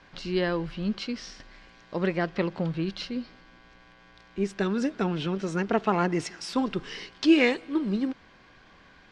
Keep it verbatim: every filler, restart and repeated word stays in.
Bom dia, ouvintes. Obrigado pelo convite. Estamos, então, juntas, né, para falar desse assunto que é, no mínimo,